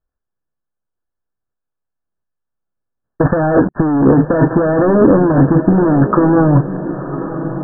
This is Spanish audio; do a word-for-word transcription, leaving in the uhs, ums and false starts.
O sea, sí, o sea, quedar en el marketing es como